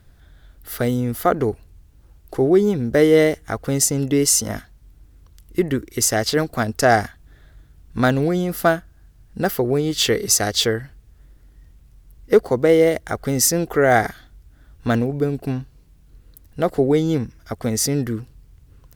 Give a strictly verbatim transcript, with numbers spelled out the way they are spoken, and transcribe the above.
Fanyimfa do, kɔwɔyim bɛyɛ akwansin duasia. Edu esakyere nkwanta a, ma no wɔnyimfa na fa w'enyi kyerɛ esakyere. Ekɔ bɛyɛ akwansin kor a, ma no wo benkum na kɔ w'enyim akwansin du.